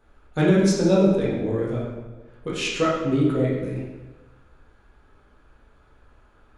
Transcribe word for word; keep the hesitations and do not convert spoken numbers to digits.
I noticed another thing, moreover, which struck me greatly.